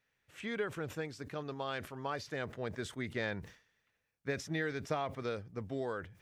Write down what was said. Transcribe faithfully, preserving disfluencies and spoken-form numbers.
A few different things that come to mind from my standpoint this weekend that's near the top of the, the board.